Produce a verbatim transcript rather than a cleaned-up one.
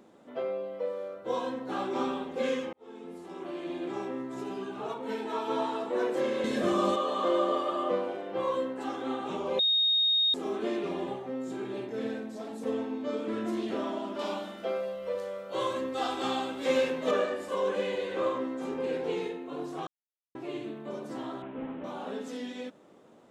원당한 기쁜 소리로 주 앞에 나가지라. 원당한 소리로 주님께 찬송부를 지어라. 원당한 기쁜 소리로 주께 기뻐 차 기뻐 차 알지